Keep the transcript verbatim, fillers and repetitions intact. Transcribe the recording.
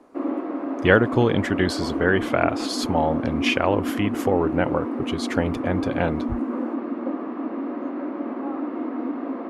The article introduces a very fast, small, and shallow feed-forward network which is trained end-to-end.